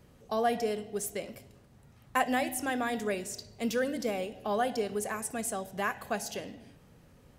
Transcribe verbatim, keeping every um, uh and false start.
All I did was think. At nights, my mind raced, and during the day, all I did was ask myself that question.